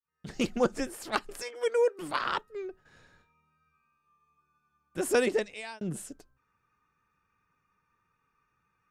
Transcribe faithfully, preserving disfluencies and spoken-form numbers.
Ich muss jetzt zwanzig Minuten warten. Das ist doch nicht dein Ernst.